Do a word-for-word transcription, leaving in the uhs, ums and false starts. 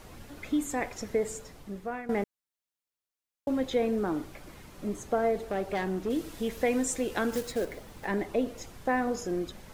peace activist, environmentalist, former Jain monk. Inspired by Gandhi, he famously undertook an eight thousand